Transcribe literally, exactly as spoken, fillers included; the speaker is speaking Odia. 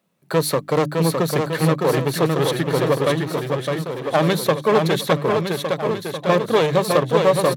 ଏକ ସକାରାତ୍ମକ ଶିକ୍ଷଣ ପରିବେଶ ସୃଷ୍ଟି କରିବା ପାଇଁ ଆମେ ସକଳ ଚେଷ୍ଟା କରୁ, ମାତ୍ର ଏହା ସର୍ବଦା